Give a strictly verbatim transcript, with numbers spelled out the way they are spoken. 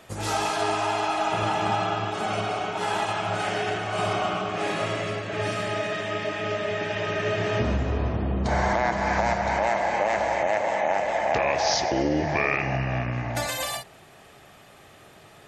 Das Omen.